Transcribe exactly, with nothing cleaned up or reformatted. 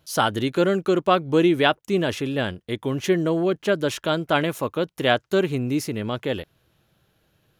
सादरीकरण करपाक बरी व्याप्ती नाशिल्ल्यान एकुणशे णव्वद च्या दशकांत ताणें फकत त्र्यात्तर हिंदी सिनेमा केले.